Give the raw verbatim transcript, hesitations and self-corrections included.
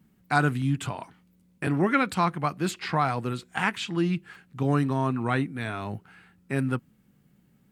out of Utah. And we're going to talk about this trial that is actually going on right now and the